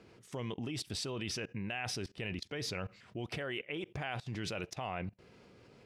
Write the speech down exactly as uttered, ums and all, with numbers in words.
from leased facilities at NASA's Kennedy Space Center will carry eight passengers at a time.